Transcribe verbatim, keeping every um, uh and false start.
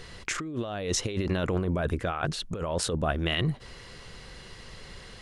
True lie is hated not only by the gods, but also by men.